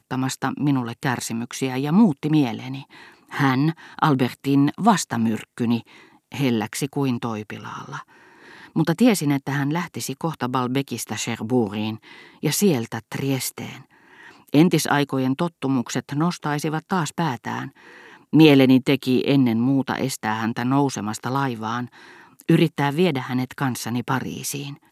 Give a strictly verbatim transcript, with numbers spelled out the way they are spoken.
aiheuttamasta minulle kärsimyksiä ja muutti mieleeni. Hän, Albertin vastamyrkkyni, helläksi kuin toipilaalla. Mutta tiesin, että hän lähtisi kohta Balbekista Cherbourgiin ja sieltä Triesteen. Entisaikojen tottumukset nostaisivat taas päätään. Mieleni teki ennen muuta estää häntä nousemasta laivaan, yrittää viedä hänet kanssani Pariisiin.